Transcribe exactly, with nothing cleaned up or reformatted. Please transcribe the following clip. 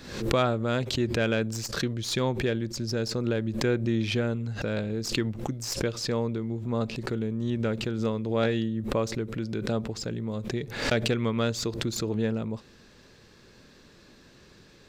pas avant, qui est à la distribution puis à l'utilisation de l'habitat des jeunes. Euh, est-ce qu'il y a beaucoup de dispersion, de mouvements entre les colonies? Dans quels endroits ils passent le plus de temps pour s'alimenter? À quel moment surtout survient la mort?